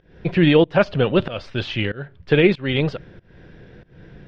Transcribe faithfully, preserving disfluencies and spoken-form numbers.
Through the Old Testament with us this year, today's readings